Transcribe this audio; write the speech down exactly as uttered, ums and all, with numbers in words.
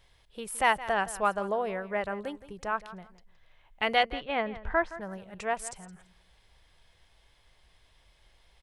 He sat thus while the lawyer read a lengthy document, and at the end personally addressed him.